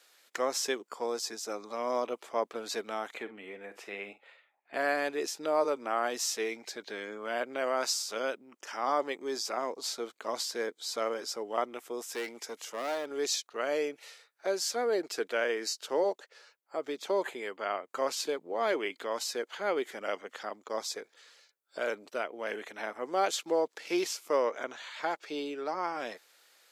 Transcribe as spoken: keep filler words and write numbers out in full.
Gossip causes a lot of problems in our community, and it's not a nice thing to do, and there are certain karmic results of gossip, so it's a wonderful thing to try and restrain. And so in today's talk, I'll be talking about gossip, why we gossip, how we can overcome gossip, and that way we can have a much more peaceful and happy life.